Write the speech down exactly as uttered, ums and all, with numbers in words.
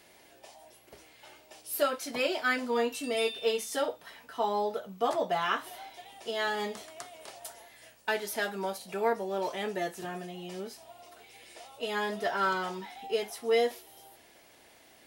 So today I'm going to make a soap called Bubble Bath, and I just have the most adorable little embeds that I'm going to use. And um, it's with